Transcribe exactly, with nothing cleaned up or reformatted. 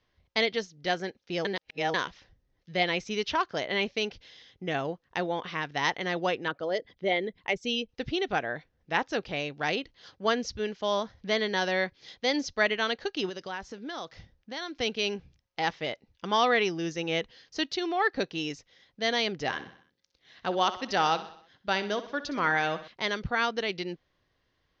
and it just doesn't feel enough. Then I see the chocolate and I think, no, I won't have that. And I white knuckle it. Then I see the peanut butter. That's okay, right? One spoonful, then another, then spread it on a cookie with a glass of milk. Then I'm thinking, F it. I'm already losing it. So two more cookies. Then I am done. I walk the dog, buy milk for tomorrow, and I'm proud that I didn't